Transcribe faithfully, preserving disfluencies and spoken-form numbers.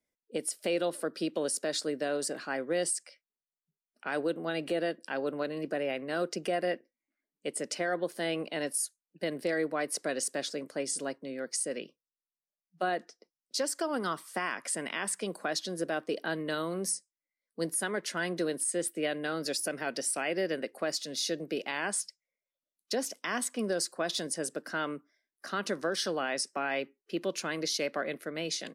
It's fatal for people, especially those at high risk. I wouldn't want to get it. I wouldn't want anybody I know to get it. It's a terrible thing, and it's been very widespread, especially in places like New York City. But just going off facts and asking questions about the unknowns, when some are trying to insist the unknowns are somehow decided and that questions shouldn't be asked, just asking those questions has become controversialized by people trying to shape our information.